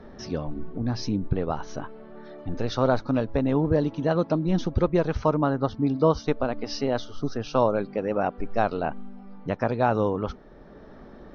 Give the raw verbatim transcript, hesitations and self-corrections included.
una simple baza. En tres horas con el P N V ha liquidado también su propia reforma de dos mil doce para que sea su sucesor el que deba aplicarla, y ha cargado los